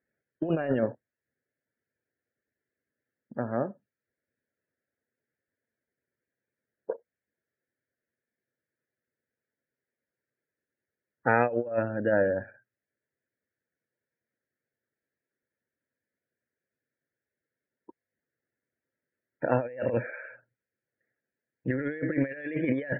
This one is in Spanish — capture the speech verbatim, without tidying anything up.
Un año. Ajá. Agua, ya, ya. A ver, yo creo que primero elegiría